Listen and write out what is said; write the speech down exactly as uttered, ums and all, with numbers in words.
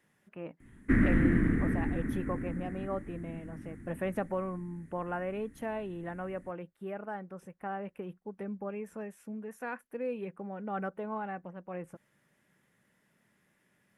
que el, o sea, el chico que es mi amigo tiene, no sé, preferencia por, un- por la derecha y la novia por la izquierda, entonces cada vez que discuten por eso es un desastre y es como, no, no tengo ganas de pasar por eso.